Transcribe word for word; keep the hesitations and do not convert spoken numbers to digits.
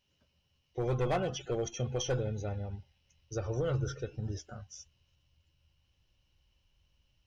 Powodowany ciekawością poszedłem za nią, zachowując dyskretny dystans.